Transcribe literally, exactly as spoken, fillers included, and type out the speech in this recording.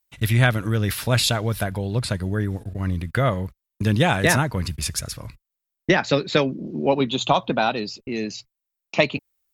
if you haven't really fleshed out what that goal looks like or where you're wanting to go, then yeah, it's yeah. not going to be successful. Yeah. So, so what we've just talked about is, is taking